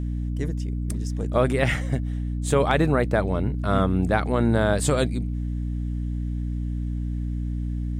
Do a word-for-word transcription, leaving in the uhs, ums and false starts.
give it to you. You just played. Oh yeah. So I didn't write that one. Um, that one. Uh, so. Uh,